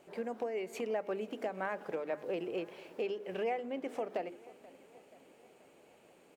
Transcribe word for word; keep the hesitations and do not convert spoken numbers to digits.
Que uno puede decir la política macro, la, el, el, el realmente fortalecer.